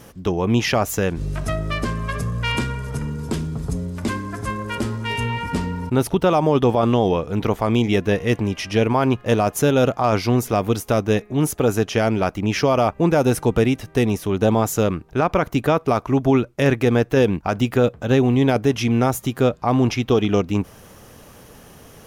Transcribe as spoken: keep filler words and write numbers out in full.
două mii șase. Născută la Moldova Nouă, într-o familie de etnici germani, Ela Zeller a ajuns la vârsta de unsprezece ani la Timișoara, unde a descoperit tenisul de masă. L-a practicat la clubul R G M T, adică Reuniunea de Gimnastică a Muncitorilor din